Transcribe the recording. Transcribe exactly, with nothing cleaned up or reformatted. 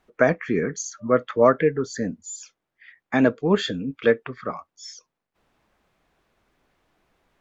Patriots were thwarted to Sens, and a portion fled to France.